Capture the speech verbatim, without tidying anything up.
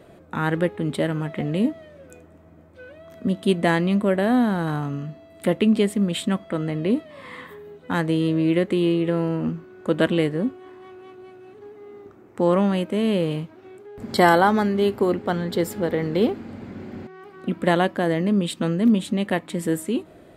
ఆరబెట్టి ఉంచారన్నమాట అండి. మీకు ఈ ధాన్యం కూడా కటింగ్ చేసి మిషన్ ఒకటి ఉందండి, అది వీడియో తీయడం కుదరలేదు. పూర్వం అయితే చాలామంది కూలి పనులు చేసేవారండి, ఇప్పుడు అలా కాదండి, మిషన్ ఉంది, మిషనే కట్ చేసేసి